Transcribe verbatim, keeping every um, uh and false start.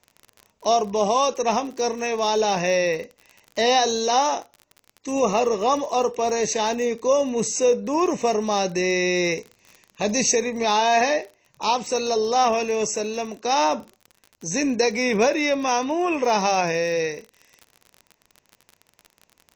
और बहुत रहम करने वाला है। ए अल्लाह, तू हर गम और परेशानी को मुझसे दूर फरमा दे। हदीस शरीफ में आया है, आप सल्लल्लाहु अलैहि वसल्लम का जिंदगी भर ये मामूल रहा है।